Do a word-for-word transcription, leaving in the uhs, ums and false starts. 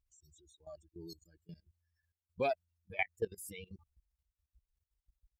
as logical as I can. But back to the same